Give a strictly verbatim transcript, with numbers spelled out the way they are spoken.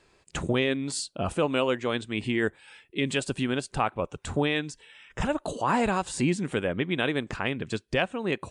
Twins. Uh, Phil Miller joins me here in just a few minutes to talk about the Twins. Kind of a quiet off season for them. Maybe not even kind of, just definitely a